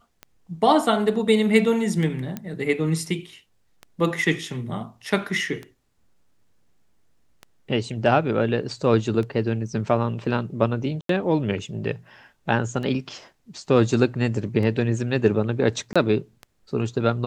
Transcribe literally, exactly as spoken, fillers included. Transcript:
Bazen de bu benim hedonizmimle ya da hedonistik bakış açımla çakışıyor. E şimdi abi böyle stoacılık, hedonizm falan filan bana deyince olmuyor şimdi. Ben sana ilk stoacılık nedir, bir hedonizm nedir bana bir açıkla bir. Sonuçta ben